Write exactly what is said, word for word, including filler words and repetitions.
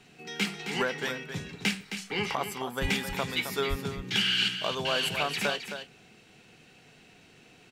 repping. Possible venues coming soon. Otherwise, contact